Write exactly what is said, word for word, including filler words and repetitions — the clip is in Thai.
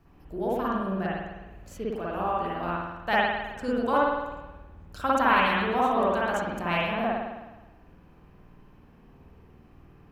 กูก็ฟังแบบสิบกว่ารอบแล้วอะแต่คือกูก็เข้าใจนะกูก็เคารพการตัดสินใจถ้าแบบ